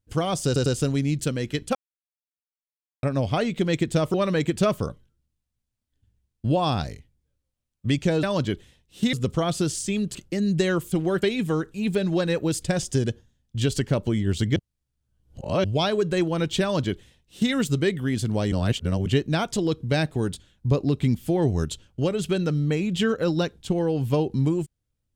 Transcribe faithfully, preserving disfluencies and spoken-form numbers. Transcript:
process, and we need to make it tougher. I don't know how you can make it tougher. I want to make it tougher. Why? Because challenge it. Here's the process seemed in their favor even when it was tested just a couple years ago. What? Why would they want to challenge it? Here's the big reason why you know I should know it, not to look backwards, but looking forwards. What has been the major electoral vote movement